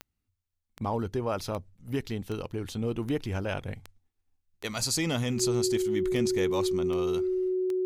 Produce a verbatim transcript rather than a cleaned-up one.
Magle, det var altså virkelig en fed oplevelse. Noget, du virkelig har lært af. Jamen altså senere hen, så stiftede vi bekendtskab også med noget